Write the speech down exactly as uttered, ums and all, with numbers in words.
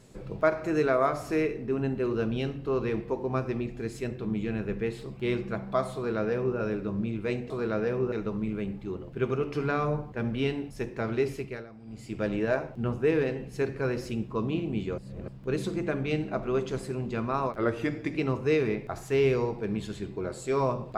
Parte de la base de un endeudamiento de un poco más de mil trescientos millones de pesos, que es el traspaso de la deuda del dos mil veinte de la deuda del dos mil veintiuno. Pero por otro lado, también se establece que a la municipalidad nos deben cerca de cinco mil millones. Por eso que también aprovecho a hacer un llamado a la gente que nos debe aseo, permiso de circulación,